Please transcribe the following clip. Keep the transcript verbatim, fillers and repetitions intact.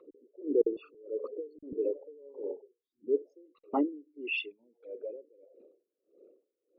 urukundo rushobora kutazongera kubaho ndetse nta n'ibyishimo byagaragaraga.